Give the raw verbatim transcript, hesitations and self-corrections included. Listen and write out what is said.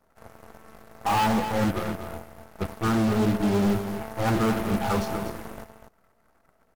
I, Amber, the furry lady being Amber in Houses.